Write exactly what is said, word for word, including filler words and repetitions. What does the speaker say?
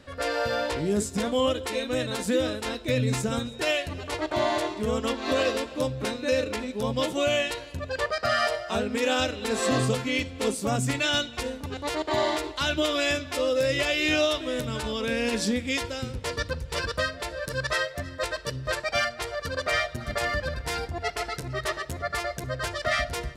Y este amor que me nació en aquel instante, yo no puedo comprender ni cómo fue. Al mirarle sus ojitos fascinantes, al momento de ella yo me enamoré, chiquita.